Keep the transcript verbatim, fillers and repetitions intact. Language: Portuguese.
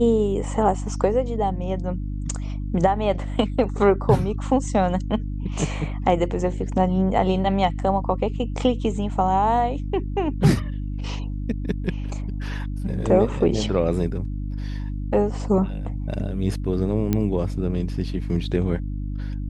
E, sei lá, essas coisas de dar medo, me dá medo, por comigo funciona. Aí depois eu fico ali, ali na minha cama, qualquer cliquezinho fala, ai. Então eu fui. É medrosa, então. Eu sou. A minha esposa não, não gosta também de assistir filme de terror.